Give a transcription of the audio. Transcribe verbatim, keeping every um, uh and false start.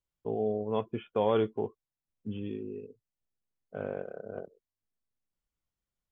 o nosso histórico de